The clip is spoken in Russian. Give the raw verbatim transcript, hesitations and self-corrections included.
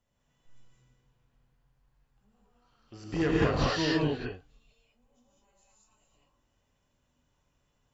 сбер пошел ты